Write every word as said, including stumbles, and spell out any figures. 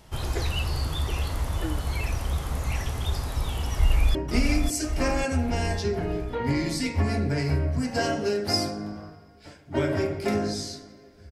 It's a kind of magic, music we make with our lips, when we kiss,